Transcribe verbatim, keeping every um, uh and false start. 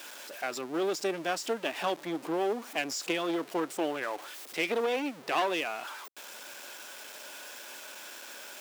as a real estate investor to help you grow and scale your portfolio. Take it away, Dahlia.